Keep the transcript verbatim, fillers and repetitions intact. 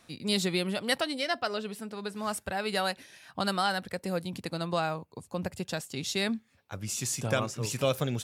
nie, že viem, že mňa to ani nenapadlo, že by som to vôbec mohla spraviť, ale ona mala napríklad tie hodinky, tak ona bola v kontakte častejšie. A vy ste si tam, vy ste telefónny